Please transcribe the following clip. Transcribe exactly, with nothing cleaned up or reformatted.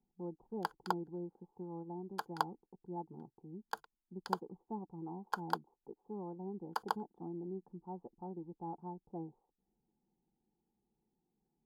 Lord Thrift made way for Sir Orlando Drought at the Admiralty, because it was felt on all sides that Sir Orlando could not join the new composite party without high place.